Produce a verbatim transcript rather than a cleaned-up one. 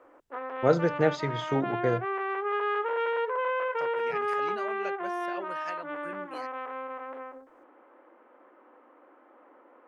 وأثبت نفسي في السوق وكده. طب يعني خلّيني أقول لك بس أول حاجة مهم يعني